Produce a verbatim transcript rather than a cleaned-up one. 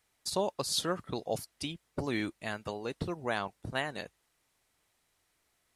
I saw a circle of deep blue and the little round planet.